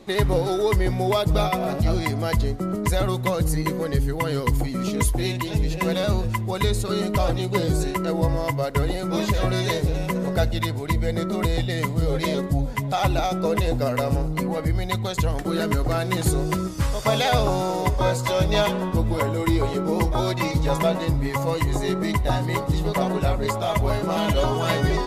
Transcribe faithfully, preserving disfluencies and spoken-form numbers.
Neighbor, owó mi mo wá gbà. Can you imagine? Zero cut even if you want your fee, you should speak English. Pẹ̀lẹ́ o, wọlé sóyínká onígbèsè. Ẹ wọ ọmọ Ìbàdàn yín bó ṣe ń rélé. Ọ̀kadì borí bẹni tó rí ilé ìwé orí epo. Tálá kọ́ ní karamọ́. Ìwọ bí mi ní question bóyá mi ò bá ní sùn. Pẹ̀lẹ́ o, question ya. Gbogbo ẹ̀ lórí òyìnbó body. Just standing before you say big time English vocabulary. Star boy man lọ wáyé.